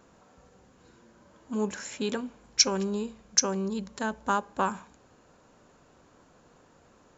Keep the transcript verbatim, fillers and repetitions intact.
мультфильм джонни джонни да папа